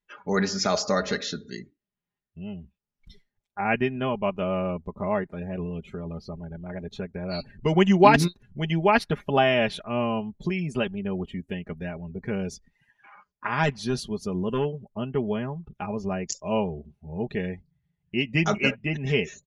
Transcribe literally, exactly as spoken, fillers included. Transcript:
or this is how Star Trek should be. Mm. I didn't know about the uh, Picard. They had a little trailer or something like that. I got to check that out. But when you watch mm-hmm. when you watch The Flash, um, please let me know what you think of that one, because I just was a little underwhelmed. I was like, oh, okay. It didn't okay. it didn't hit.